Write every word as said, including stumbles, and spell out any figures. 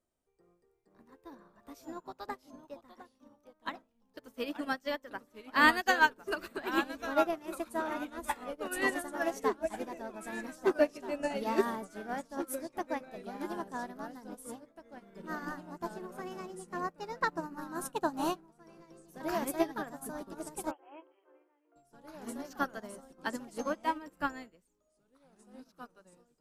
あなたは私のことだけ見てた。あれちょっとセリフ間違っちゃった。あなたはこれで面接終わります。お疲れ様でした。ありがとうございました。いやー、地声と作った声ってみんなにも変わるもんなんですね。まあ私もそれなりに変わってるんだと思いますけどね。それは最後にそう言ってください。楽しかったです。あ、でも地声ってあんまり使わないです。楽しかったです。